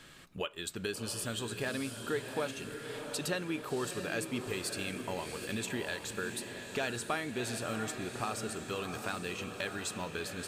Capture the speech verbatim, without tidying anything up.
What is the Business Essentials Academy? Great question. It's a ten-week course where the S B PACE team, along with industry experts, guide aspiring business owners through the process of building the foundation every small business